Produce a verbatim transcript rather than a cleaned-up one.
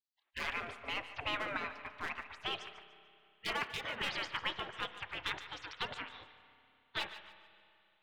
Items needs to be removed before the procedure. There are other measures that we can take to prevent patient injury. If